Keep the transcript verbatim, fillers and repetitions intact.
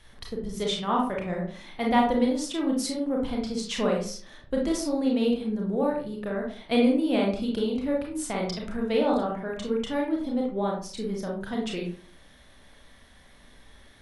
to the position offered her, and that the minister would soon repent his choice, but this only made him the more eager, and in the end he gained her consent and prevailed on her to return with him at once to his own country.